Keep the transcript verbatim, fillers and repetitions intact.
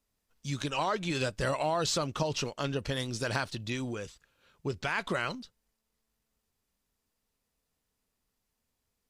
you can argue that there are some cultural underpinnings that have to do with, with background.